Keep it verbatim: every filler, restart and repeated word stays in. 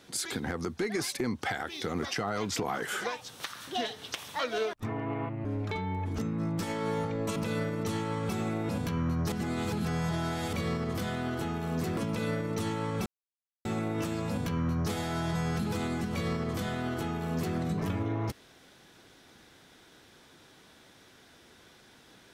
can have the biggest impact on a child's life.